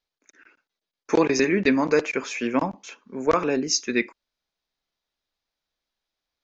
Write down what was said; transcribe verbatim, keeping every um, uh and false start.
Pour les élus des mandatures suivantes, voir la liste des candidats.